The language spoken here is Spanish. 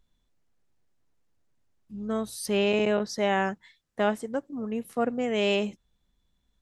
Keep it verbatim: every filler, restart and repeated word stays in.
No sé, o sea, estaba haciendo como un informe de esto